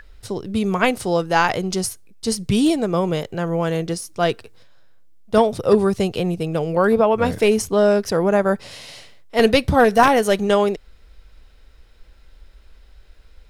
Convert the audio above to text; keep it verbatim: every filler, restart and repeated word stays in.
be mindful of that and just, just be in the moment, number one, and just like, don't overthink anything. Don't worry about what right. my face looks or whatever. And a big part of that is like knowing